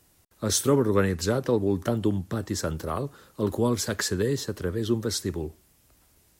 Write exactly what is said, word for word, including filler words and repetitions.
Es troba organitzat al voltant d'un pati central al qual s'accedeix a través d'un vestíbul.